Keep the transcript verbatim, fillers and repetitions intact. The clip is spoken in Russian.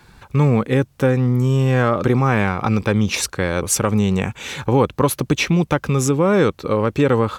Ну, это не прямое анатомическое сравнение. Вот. Просто почему так называют? Во-первых,